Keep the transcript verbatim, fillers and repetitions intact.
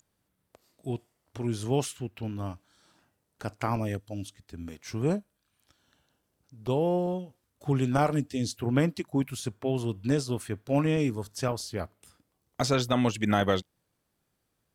от производството на катана, японските мечове, до кулинарните инструменти, които се ползват днес в Япония и в цял свят. Аз сега ще дам, може би, най-важно.